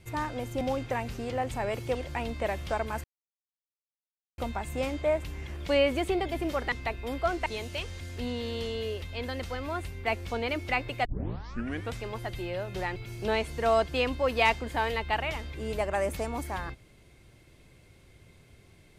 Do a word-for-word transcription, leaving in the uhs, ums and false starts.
Me siento muy tranquila al saber que voy a interactuar más con pacientes. Pues yo siento que es importante un paciente y en donde podemos poner en práctica los que hemos adquirido durante nuestro tiempo ya cruzado en la carrera. Y le agradecemos a